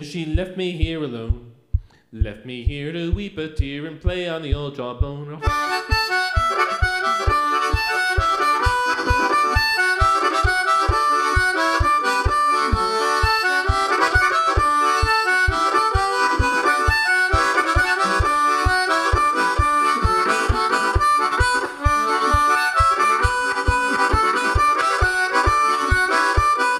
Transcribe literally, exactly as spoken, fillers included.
She left me here alone, left me here to weep a tear and play on the old jawbone.